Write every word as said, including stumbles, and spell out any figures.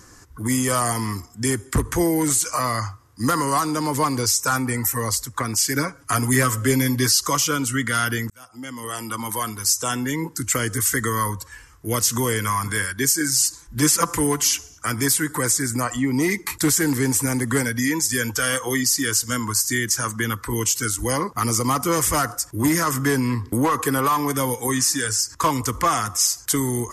we um, they propose a memorandum of understanding for us to consider, and we have been in discussions regarding that memorandum of understanding to try to figure out what's going on there. This is this approach and this request is not unique to Saint Vincent and the Grenadines. The entire O E C S member states have been approached as well. And as a matter of fact, we have been working along with our O E C S counterparts to